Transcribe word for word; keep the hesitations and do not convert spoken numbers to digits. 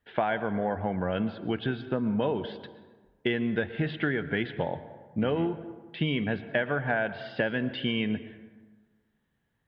five or more home runs, which is the most in the history of baseball. No team has ever had seventeen